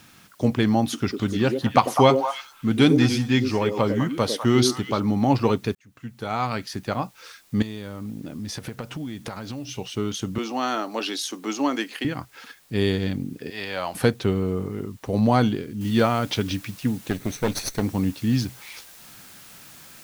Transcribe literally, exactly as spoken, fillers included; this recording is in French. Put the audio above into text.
complémente ce que je peux dire, qui parfois me donne des idées que je n'aurais pas eues parce que ce n'était pas le moment, je l'aurais peut-être eu plus tard, et cetera. Mais, euh, mais ça ne fait pas tout. Et tu as raison sur ce, ce besoin. Moi, j'ai ce besoin d'écrire. Et, et en fait, euh, pour moi, l'I A, ChatGPT ou quel que soit le système qu'on utilise,